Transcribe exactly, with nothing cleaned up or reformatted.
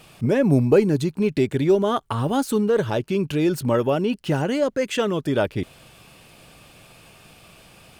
મેં મુંબઈ નજીકની ટેકરીઓમાં આવા સુંદર હાઇકિંગ ટ્રેલ્સ મળવાની ક્યારેય અપેક્ષા નહોતી રાખી.